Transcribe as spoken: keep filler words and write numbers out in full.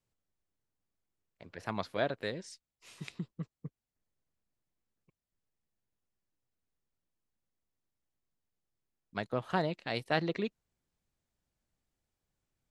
Empezamos fuertes. Michael Haneke, ahí está, hazle clic.